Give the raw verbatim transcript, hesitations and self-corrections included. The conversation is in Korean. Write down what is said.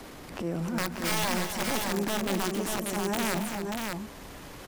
아까 제가 정답을 얘기했었잖아요.